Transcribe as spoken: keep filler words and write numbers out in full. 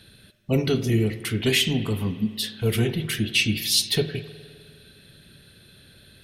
Under their traditional government, hereditary chiefs typically